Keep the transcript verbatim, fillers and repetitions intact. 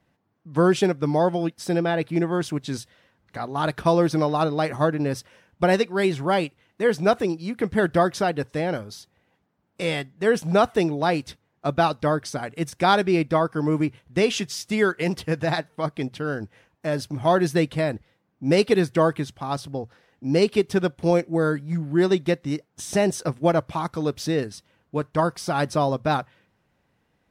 version of the Marvel Cinematic Universe, which is got a lot of colors and a lot of lightheartedness. But I think Ray's right. There's nothing, you compare Darkseid to Thanos, and there's nothing light about Darkseid. It's got to be a darker movie. They should steer into that fucking turn as hard as they can. Make it as dark as possible. Make it to the point where you really get the sense of what Apocalypse is, what Darkseid's all about.